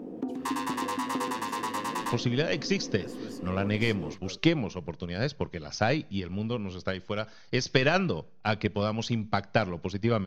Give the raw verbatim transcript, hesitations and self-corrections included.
Posibilidad existe, no la neguemos, busquemos oportunidades porque las hay y el mundo nos está ahí fuera esperando a que podamos impactarlo positivamente.